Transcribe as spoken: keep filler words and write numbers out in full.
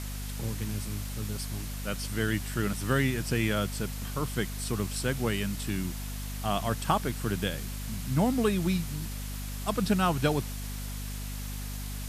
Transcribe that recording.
organism for this one. That's very true, and it's very it's a uh, it's a perfect sort of segue into uh, our topic for today. Normally, we up until now have dealt with